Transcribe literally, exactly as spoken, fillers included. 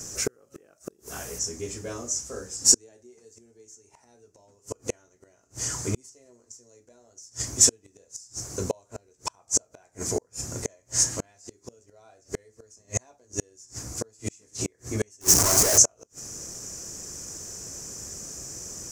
of the athlete. Nice. So get your balance first. So the idea is you're going to basically have the ball of the foot down on the ground. When you stand in single leg balance, you sort of do this. The ball kind of just pops up back and forth. Okay. When I ask you to close your eyes, the very first thing that happens is first you shift here. You basically just